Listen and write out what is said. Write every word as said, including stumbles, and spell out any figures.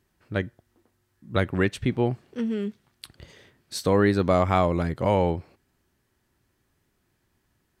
like like rich people. Mm-hmm. Stories about how like, oh,